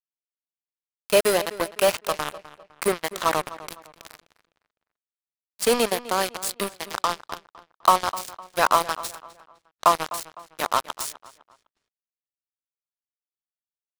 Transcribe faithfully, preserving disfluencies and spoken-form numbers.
Kevyenä kuin kehtomaan kymmen aromantti. Sininen taivas ynnellä alas, alas ja alas, alas ja alas.